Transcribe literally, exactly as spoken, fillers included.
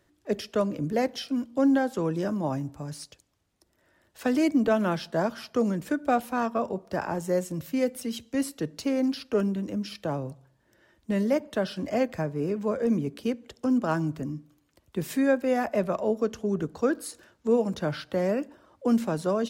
Et stong im Blättchen und der Solier Morgenpost. Verleden Donnerstag stungen Füpperfahrer ob der A sechsundvierzig bis de zehn Stunden im Stau. Nen elektrischen L K W war umgekippt und brannten. De Feuerwehr ewer auch Trude Krütz waren zur Stelle und versorgt